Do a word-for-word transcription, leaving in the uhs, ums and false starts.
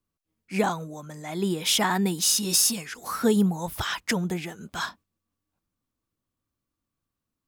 让我们来猎杀那些陷入黑魔法中的人吧。